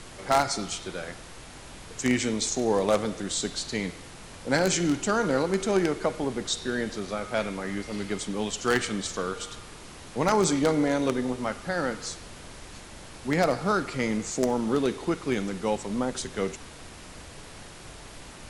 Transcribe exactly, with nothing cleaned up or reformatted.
passage today, Ephesians four, eleven through sixteen. And as you turn there, let me tell you a couple of experiences I've had in my youth. I'm going to give some illustrations first. When I was a young man living with my parents, we had a hurricane form really quickly in the Gulf of Mexico.